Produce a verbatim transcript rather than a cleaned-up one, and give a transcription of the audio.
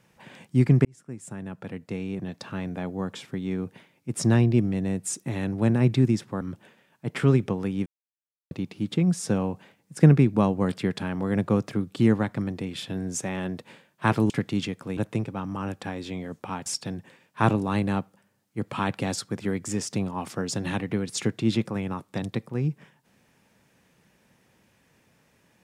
You can basically sign up at a day and a time that works for you. It's ninety minutes, and when I do these work, I truly believe in teaching, so it's going to be well worth your time. We're going to go through gear recommendations and how to strategically to think about monetizing your podcast and how to line up your podcast with your existing offers and how to do it strategically and authentically.